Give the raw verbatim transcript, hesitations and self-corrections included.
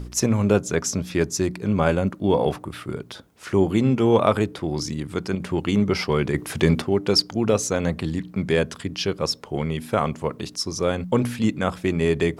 siebzehnhundertsechsundvierzig in Mailand uraufgeführt. Florindo Aretosi wird in Turin beschuldigt, für den Tod des Bruders seiner geliebten Beatrice Rasponi verantwortlich zu sein und flieht nach Venedig,